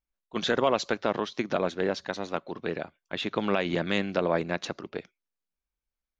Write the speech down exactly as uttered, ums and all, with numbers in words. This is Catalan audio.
Conserva l'aspecte rústic de les velles cases de Corbera, així com l'aïllament del veïnatge proper.